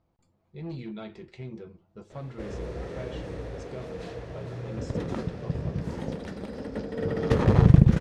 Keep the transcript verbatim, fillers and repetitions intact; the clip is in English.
In the United Kingdom, the fundraising profession is governed by the Minister of Fundraising.